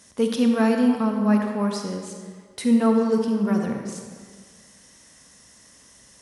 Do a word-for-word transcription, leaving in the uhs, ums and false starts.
They came riding on white horses, two noble-looking brothers.